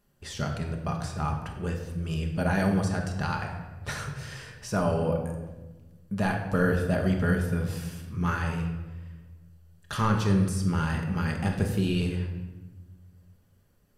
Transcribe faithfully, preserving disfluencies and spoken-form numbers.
He struck and the buck stopped with me, but I almost had to die. So that birth, that rebirth of my conscience, my, my empathy,